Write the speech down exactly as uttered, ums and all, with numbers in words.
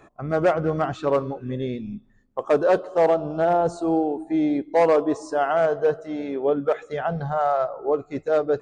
أما بعد معشر المؤمنين، فقد أكثر الناس في طلب السعادة والبحث عنها والكتابة